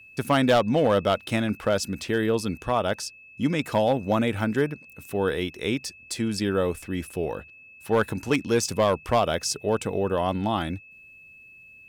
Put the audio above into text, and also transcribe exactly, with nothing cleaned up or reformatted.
To find out more about Canon Press materials and products, you may call one eight hundred, four eight eight, two zero three four. For a complete list of our products or to order online,